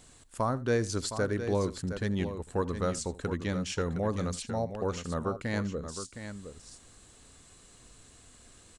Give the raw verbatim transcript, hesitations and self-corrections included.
Five days of steady blow continued before the vessel could again show more than a small portion of her canvas.